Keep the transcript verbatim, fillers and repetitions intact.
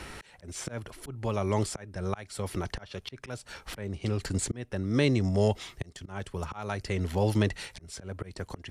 and served football alongside the likes of Natasha Chiklas, Fran Hilton Smith, and many more. And tonight we'll highlight her involvement and celebrate her contribution.